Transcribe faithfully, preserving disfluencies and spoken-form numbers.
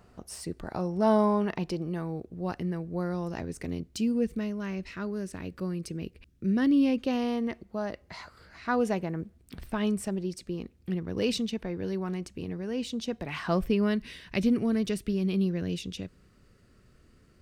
I felt super alone. I didn't know what in the world I was going to do with my life. How was I going to make money again? What, how was I going to find somebody to be in, in a relationship? I really wanted to be in a relationship, but a healthy one. I didn't want to just be in any relationship.